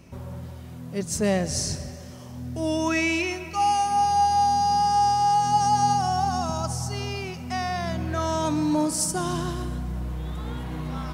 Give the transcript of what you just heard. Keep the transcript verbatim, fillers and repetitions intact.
It says, Uingosi enomusa